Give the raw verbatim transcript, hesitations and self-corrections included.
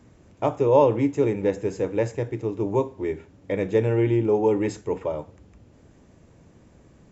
After all, retail investors have less capital to work with and a generally lower risk profile.